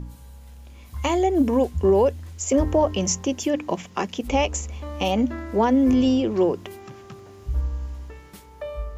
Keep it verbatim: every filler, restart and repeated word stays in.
Allenbrook Road, Singapore Institute of Architects, and Wan Lee Road.